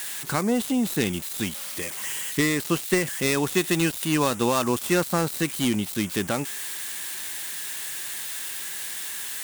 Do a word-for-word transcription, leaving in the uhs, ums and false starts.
加盟申請について、えー、そして、えー、教えてニュースキーワードはロシア産石油について段